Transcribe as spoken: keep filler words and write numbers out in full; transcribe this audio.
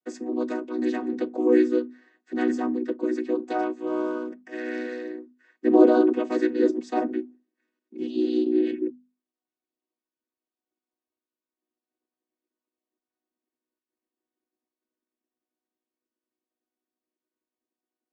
assim, vou voltar a planejar muita coisa, finalizar muita coisa que eu tava é, demorando pra fazer mesmo, sabe? E